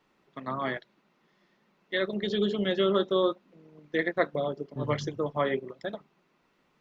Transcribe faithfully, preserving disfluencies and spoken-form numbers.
তো না হয় আর কি। এরকম কিছু কিছু মেজর হয়তো দেখে থাকবা, হয়তো তোমার ভার্সিটিতেও হয় এগুলো, তাই না?